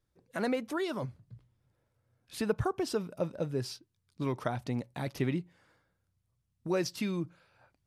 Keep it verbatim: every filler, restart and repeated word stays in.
And I made three of them. See, the purpose of, of, of this little crafting activity was to